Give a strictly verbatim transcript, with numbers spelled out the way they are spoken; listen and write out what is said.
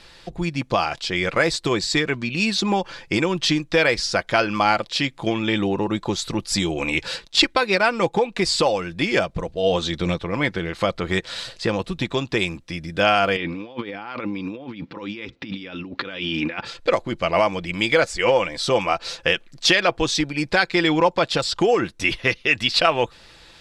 qui di pace, il resto è servilismo e non ci interessa calmarci con le loro ricostruzioni. Ci pagheranno con che soldi? A proposito naturalmente del fatto che siamo tutti contenti di dare nuove armi, nuovi proiettili all'Ucraina, però qui parlavamo di immigrazione, insomma eh, c'è la possibilità che l'Europa ci ascolti, diciamo.